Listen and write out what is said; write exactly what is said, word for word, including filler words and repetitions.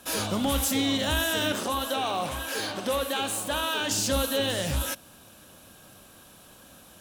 مطیع خدا دو دستش شده